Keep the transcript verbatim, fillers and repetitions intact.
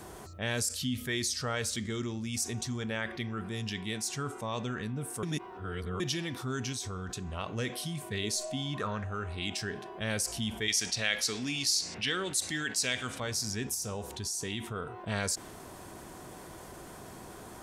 As Keyface tries to goad Elise into enacting revenge against her father in the first Imogen encourages her to not let Keyface feed on her hatred. As Keyface attacks Elise, Gerald's spirit sacrifices itself to save her. As